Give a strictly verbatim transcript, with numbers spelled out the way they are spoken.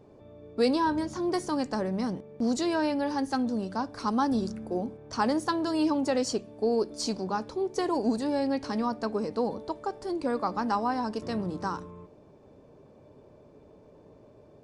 왜냐하면 상대성에 따르면 우주여행을 한 쌍둥이가 가만히 있고 다른 쌍둥이 형제를 싣고 지구가 통째로 우주여행을 다녀왔다고 해도 똑같은 결과가 나와야 하기 때문이다.